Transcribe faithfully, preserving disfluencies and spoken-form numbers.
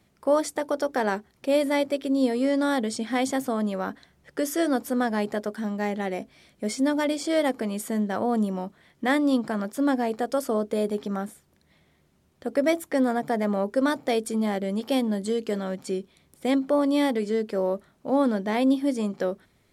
こうしたことから経済的に余裕のある支配者層には複数の妻がいたと考えられ、吉野ヶ里集落に住んだ王にも何人かの妻がいたと想定できます。特別区の中でも奥まった位置にあるにけんの住居のうち、前方にある住居を王の第二夫人と